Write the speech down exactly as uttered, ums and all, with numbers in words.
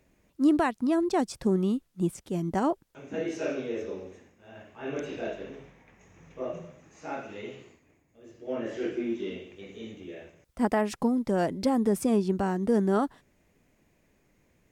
Nimbat Nyamja Chitoni, Niskendo. I'm thirty-seven years old. Uh, I'm a Tibetan, but sadly, I was born as a refugee in India. 他的公的站的现银版的呢